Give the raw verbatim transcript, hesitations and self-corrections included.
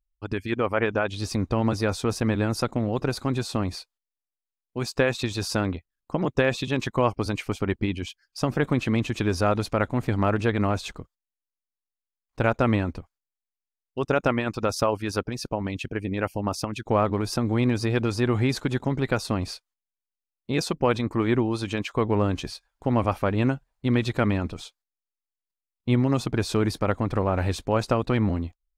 devido à variedade de sintomas e à sua semelhança com outras condições. Os testes de sangue, como o teste de anticorpos antifosfolipídios, são frequentemente utilizados para confirmar o diagnóstico. Tratamento. O tratamento da S A L visa principalmente prevenir a formação de coágulos sanguíneos e reduzir o risco de complicações. Isso pode incluir o uso de anticoagulantes, como a varfarina, e medicamentos. Imunossupressores para controlar a resposta autoimune.